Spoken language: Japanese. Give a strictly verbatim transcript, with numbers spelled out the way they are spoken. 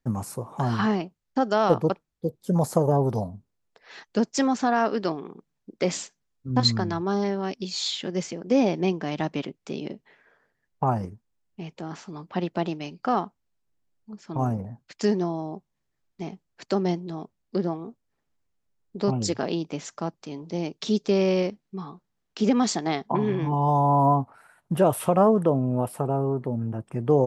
います。はい。はい。ただ、わど、どっちも皿うどん。どっちも皿うどんです。う確か名ん。前は一緒ですよ。で、麺が選べるっていう。はい。えっと、そのパリパリ麺か、そのはい。普通のね、太麺のうどん、どっはい。ちがいいですかっていうんで、聞いて、まあ、聞いてましたね。うん。ああ、じゃあ、皿うどんは皿うどんだけど、